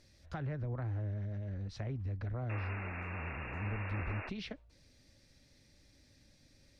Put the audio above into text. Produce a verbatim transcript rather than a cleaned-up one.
قال هذا وراه سعيد قراج ونور الدين بن تيشة.